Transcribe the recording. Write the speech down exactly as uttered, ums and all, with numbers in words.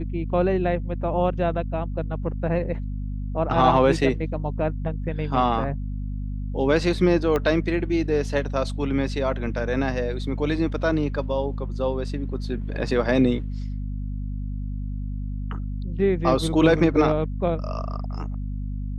क्योंकि college life में तो और ज्यादा काम करना पड़ता है और हाँ हाँ, आराम भी वैसे करने का मौका ढंग से नहीं मिलता हाँ। है। और वैसे उसमें जो टाइम पीरियड भी सेट था, स्कूल में से आठ घंटा रहना है, उसमें कॉलेज में पता नहीं कब आओ कब जाओ, वैसे भी कुछ ऐसे है नहीं। जी जी और स्कूल बिल्कुल लाइफ में बिल्कुल अपना आपका।